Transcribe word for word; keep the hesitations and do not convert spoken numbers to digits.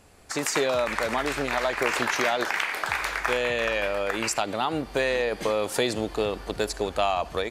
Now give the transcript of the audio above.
Știți pe Marius Mihalache Oficial pe Instagram, pe Facebook puteți căuta proiect.